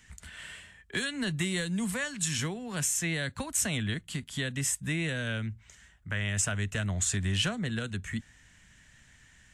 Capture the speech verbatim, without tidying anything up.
Une des nouvelles du jour, c'est Côte-Saint-Luc qui a décidé, euh, ben ça avait été annoncé déjà, mais là depuis